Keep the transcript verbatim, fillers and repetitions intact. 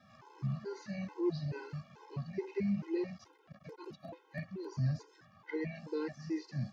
The symposium publicly blames the amount of recklessness driven by the system.